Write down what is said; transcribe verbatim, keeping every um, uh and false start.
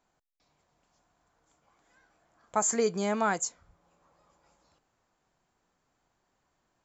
последняя мать